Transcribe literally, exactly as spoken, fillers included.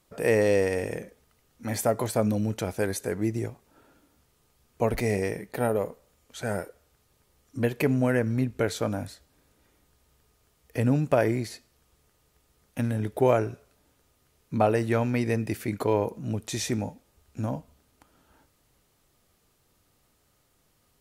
Eh, me está costando mucho hacer este vídeo porque, claro, o sea, ver que mueren mil personas en un país en el cual, vale, yo me identifico muchísimo, ¿no?